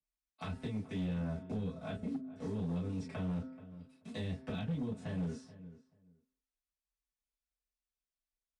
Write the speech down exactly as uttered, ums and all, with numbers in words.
I think the uh, well, I think Rule eleven's kind of eh, but I think Rule ten is